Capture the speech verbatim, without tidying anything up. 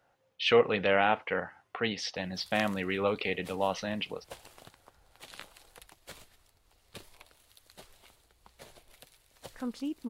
Shortly thereafter, Priest and his family relocated to Los Angeles. Complete